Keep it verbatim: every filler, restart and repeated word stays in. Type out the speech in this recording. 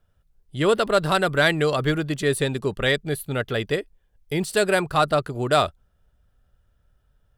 యువత ప్రధాన బ్రాండ్ను అభివృద్ధి చేసేందుకు ప్రయత్నిస్తున్నట్లయితే ఇన్స్టాగ్రామ్ ఖాతాకు కూడా